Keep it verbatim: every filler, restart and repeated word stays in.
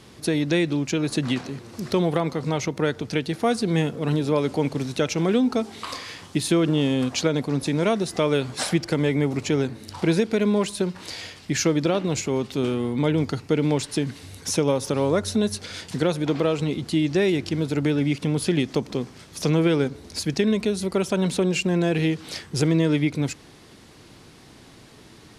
Цієї ідеї долучилися діти. Тому в рамках нашого проєкту в третій фазі ми організували конкурс дитячого малюнка. І сьогодні члени Координаційної ради стали свідками, як ми вручили призи переможцям. І що відрадно, що от в малюнках переможці села Староолексинець якраз відображені і ті ідеї, які ми зробили в їхньому селі. Тобто встановили світильники з використанням сонячної енергії, замінили вікна в